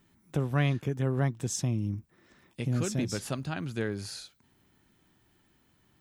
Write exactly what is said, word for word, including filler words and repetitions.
the rank, they're ranked the same. It could be, but sometimes there's